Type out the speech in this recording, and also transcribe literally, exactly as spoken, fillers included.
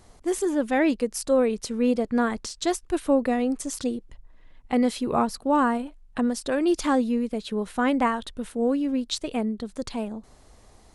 This is a very good story to read at night just before going to sleep. And if you ask why, I must only tell you that you will find out before you reach the end of the tale.